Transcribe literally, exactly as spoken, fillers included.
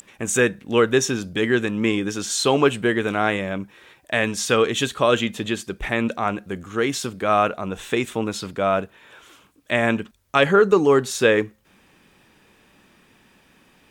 and said, Lord, this is bigger than me. This is so much bigger than I am. And so it's just caused you to just depend on the grace of God, on the faithfulness of God. And I heard the Lord say,